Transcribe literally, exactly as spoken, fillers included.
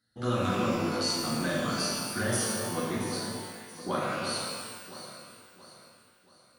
Demanar verdures, amplemes, fresc o petits, quadres.